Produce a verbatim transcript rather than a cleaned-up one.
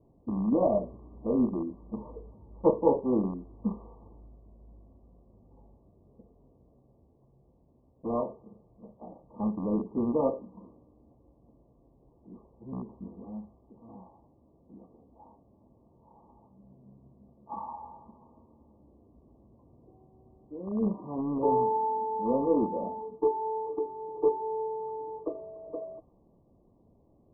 Yes, baby. Well, time to load things up. Excuse me, well, oh, look at that. And, uh, ready there.